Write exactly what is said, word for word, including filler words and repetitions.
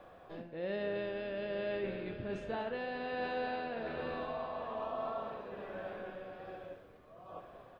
ای پسر